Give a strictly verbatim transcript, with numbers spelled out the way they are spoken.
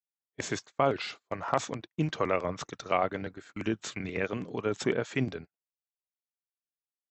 Es ist falsch, von Hass und Intoleranz getragene Gefühle zu nähren oder zu erfinden.